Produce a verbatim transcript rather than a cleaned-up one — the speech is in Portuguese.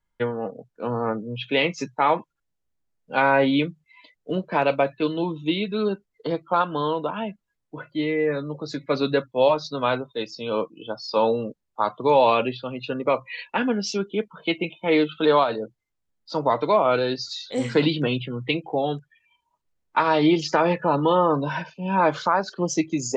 um, um, uns clientes e tal. Aí um cara bateu no vidro reclamando, ai, porque eu não consigo fazer o depósito e tudo mais. Eu falei, senhor, já são quatro horas, estão retirando igual. Ah, mas não sei o quê, porque tem que cair. Eu falei, olha, são quatro horas, infelizmente, não tem como. Aí ele estava reclamando, aí eu falei, ah, faz o que você quiser,